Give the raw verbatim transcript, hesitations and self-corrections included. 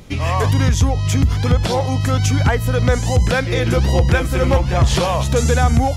Et tous les jours tu te le prends où que tu ailles, c'est le même problème. Et le problème c'est le manque d'argent. Je donne de l'amour